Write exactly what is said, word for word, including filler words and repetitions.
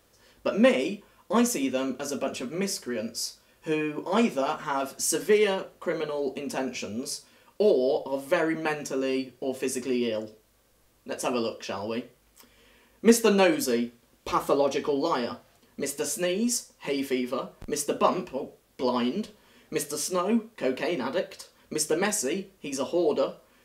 But me, I see them as a bunch of miscreants who either have severe criminal intentions or are very mentally or physically ill. Let's have a look, shall we? Mister Nosy, pathological liar. Mister Sneeze, hay fever. Mister Bump, oh, blind. Mister Snow, cocaine addict. Mister Messy, he's a hoarder.